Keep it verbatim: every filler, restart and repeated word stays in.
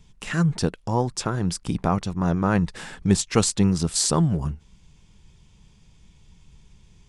can't at all times keep out of my mind mistrustings of someone.